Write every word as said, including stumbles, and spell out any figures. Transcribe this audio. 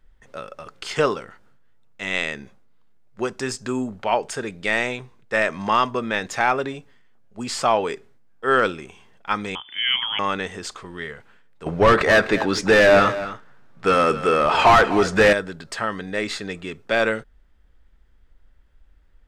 a, a killer. And what this dude brought to the game, that Mamba mentality, we saw it early. I mean, on in his career, the work ethic was there, the the heart was there, the determination to get better.